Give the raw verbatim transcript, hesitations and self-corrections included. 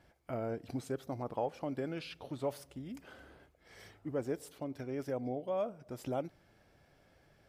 Äh, ich muss selbst nochmal draufschauen. Denis Krusowski, übersetzt von Theresia Mora, das Land